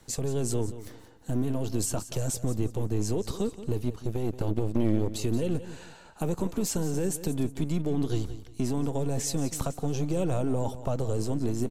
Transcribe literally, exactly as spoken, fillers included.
Sur les réseaux, un mélange de sarcasme aux dépens des autres, la vie privée étant devenue optionnelle, avec en plus un zeste de pudibonderie. Ils ont une relation extra-conjugale, alors pas de raison de les